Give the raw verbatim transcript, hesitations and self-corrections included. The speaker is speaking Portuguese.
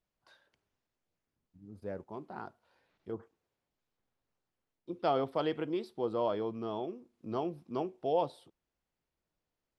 Zero contato. Eu, então, eu falei para minha esposa, ó, eu não, não, não posso.